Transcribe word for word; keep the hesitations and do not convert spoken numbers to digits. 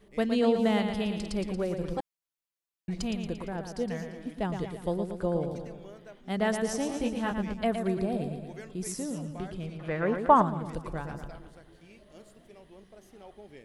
When the old man came to take away the plate that contained the crab's dinner, he found it full of gold. And as the same thing happened every day, he soon became very fond of the crab.